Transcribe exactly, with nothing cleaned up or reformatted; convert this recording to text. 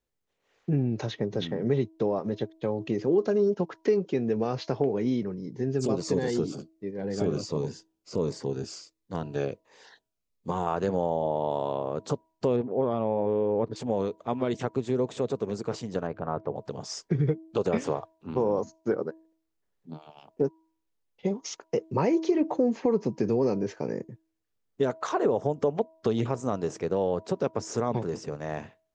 うん、確かに確かに。うん。メリットはめちゃくちゃ大きいです。大谷に得点圏で回した方がいいのに、全然そうです、そうです、回ってないそうです。っていうあれがあそうです、りますもんね。そうです。そうです、そうです。なんで、まあでも、ちょっと、おあの、私もあんまりひゃくじゅうろく勝ちょっと難しいんじゃないかなと思ってます。ドジャースは。うそうっん。すよね。うん。でテオスカえ、マイケル・コンフォルトってどうなんですかね。いや、彼は本当はもっといいはずなんですけど、ちょっとやっぱスランはい。プですよね。